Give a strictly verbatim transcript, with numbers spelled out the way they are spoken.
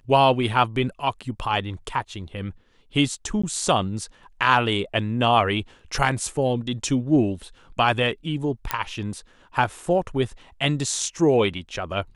While we have been occupied in catching him, his two sons, Ali and Nari, transformed into wolves by their evil passions, have fought with and destroyed each other.